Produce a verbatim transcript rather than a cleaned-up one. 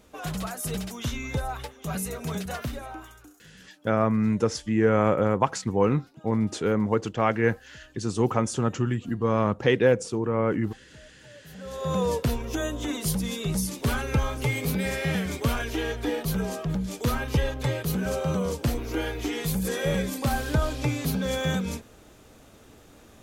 Ähm, dass wir äh, wachsen wollen. Und ähm, heutzutage ist es so, kannst du natürlich über Paid Ads oder über